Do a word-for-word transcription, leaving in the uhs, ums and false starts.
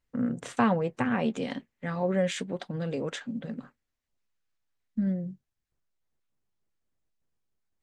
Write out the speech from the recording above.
嗯，范围大一点，然后认识不同的流程，对吗？嗯。